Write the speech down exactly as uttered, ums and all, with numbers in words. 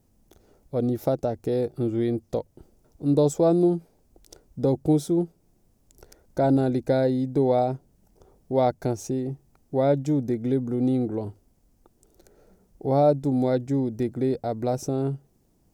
Onifatake nzuinto ndosuanu dokusu kanalika idoa wakase waju degle bloninglo. Ohadum waju degle ablasan